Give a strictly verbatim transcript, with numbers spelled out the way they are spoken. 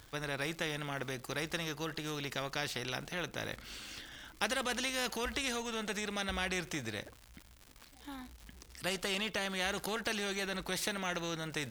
ಅಂದರೆ ರೈತ ಏನು ಮಾಡಬೇಕು, ರೈತನಿಗೆ ಕೋರ್ಟಿಗೆ ಹೋಗಲಿಕ್ಕೆ ಅವಕಾಶ ಇಲ್ಲ ಅಂತ ಹೇಳ್ತಾರೆ. ಅದರ ಬದಲಿಗೆ ಕೋರ್ಟಿಗೆ ಹೋಗೋದು ಅಂತ ತೀರ್ಮಾನ ಮಾಡಿರ್ತಿದ್ರೆ ರೈತ ಎನಿ ಟೈಮ್ ಯಾರು ಕೋರ್ಟಲ್ಲಿ ಹೋಗಿ ಅದನ್ನು ಕ್ವೆಶ್ಚನ್ ಮಾಡ್ಬೋದು ಅಂತ